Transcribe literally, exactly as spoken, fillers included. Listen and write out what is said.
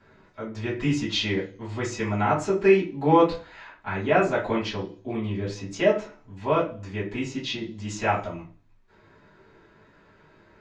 две тысячи восемнадцатый год, а я закончил университет в две тысячи десятом.